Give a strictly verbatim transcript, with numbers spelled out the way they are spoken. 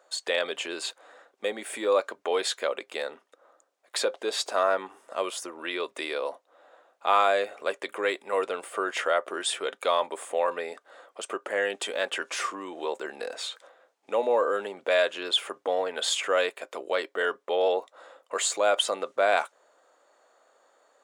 those damages made me feel like a Boy Scout again. Except this time, I was the real deal. I, like the great northern fur trappers who had gone before me, was preparing to enter true wilderness. No more earning badges for bowling a strike at the White Bear Bowl or slaps on the back.